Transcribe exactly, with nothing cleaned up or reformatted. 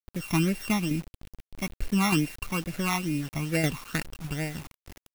The sun was setting. The swans called the horizon with a red hot glare.